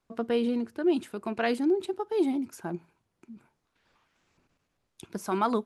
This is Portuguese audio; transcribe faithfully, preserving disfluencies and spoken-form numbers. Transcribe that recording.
papel higiênico também, a gente foi comprar e já não tinha papel higiênico, sabe? O pessoal maluco.